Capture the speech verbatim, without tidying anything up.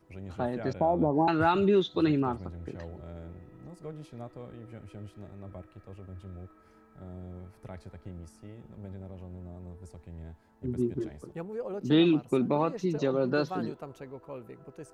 Może nie ofiary, भगवान राम भी उसको नहीं मार सकते. Musiał no, zgodzić się na to i wziąć, wziąć na, na barki to, że będzie mógł w trakcie takiej misji no, będzie narażony na, na wysokie nie, niebezpieczeństwo. Ja mówię o locie na Mars, nie jeszcze o budowaniu tam czegokolwiek, bo to jest